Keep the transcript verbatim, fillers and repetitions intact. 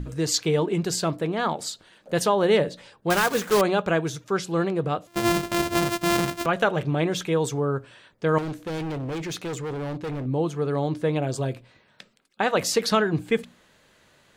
this scale into something else. That's all it is. When I was growing up and I was first learning about, I thought like minor scales were their own thing and major scales were their own thing and modes were their own thing. And I was like, I have like six hundred fifty